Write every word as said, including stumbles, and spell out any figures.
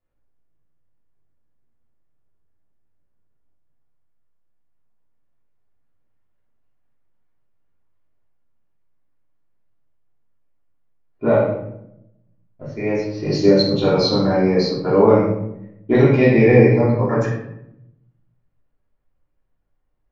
Claro, así es, sí, sí, tienes mucha razón ahí eso, pero bueno, yo creo que ya te iré dejando, Juan.